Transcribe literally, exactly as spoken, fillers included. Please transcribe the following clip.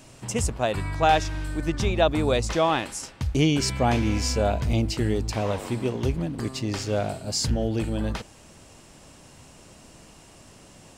anticipated clash with the G W S Giants. He sprained his uh, anterior talofibular ligament, which is uh, a small ligament